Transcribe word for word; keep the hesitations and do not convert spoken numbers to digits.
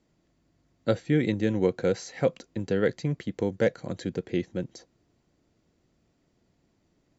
A few Indian workers helped in directing people back onto the pavement.